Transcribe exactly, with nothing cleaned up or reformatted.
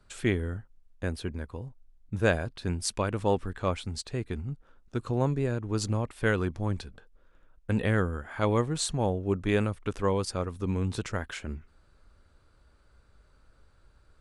"Fear," answered Nicholl, "that, in spite of all precautions taken, the Columbiad was not fairly pointed. An error, however small, would be enough to throw us out of the moon's attraction."